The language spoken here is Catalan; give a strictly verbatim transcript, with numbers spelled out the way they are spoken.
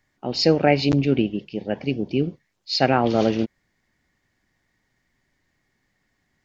El seu règim jurídic i retributiu serà el de l'Ajuntament.